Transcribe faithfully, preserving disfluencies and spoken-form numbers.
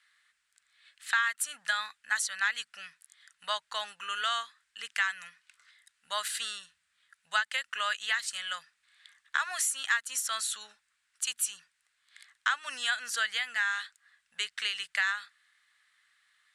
Fatin dan national ikun bo konglo lo likanu bo fin boake klo yafien lo amusin ati sonsu titi amunia nzolienga beklelika